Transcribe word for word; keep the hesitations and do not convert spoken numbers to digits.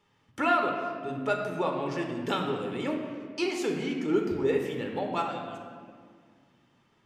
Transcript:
Plaindre de ne pas pouvoir manger de dinde au réveillon, il se dit que le poulet, finalement, bah,